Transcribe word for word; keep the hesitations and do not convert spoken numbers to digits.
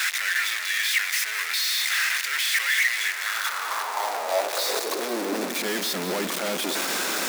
Tigers of the eastern forests. They're strikingly black and white shapes and white patches.